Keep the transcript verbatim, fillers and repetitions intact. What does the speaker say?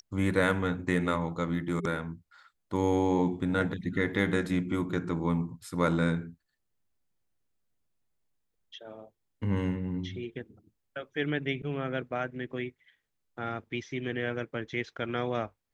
V RAM देना होगा, video RAM. तो बिना डेडिकेटेड जीपीयू के तो वो इम्पॉसिबल है। अच्छा, हम्म। ठीक है। तब फिर मैं देखूंगा, अगर बाद में कोई पीसी मैंने अगर परचेज करना हुआ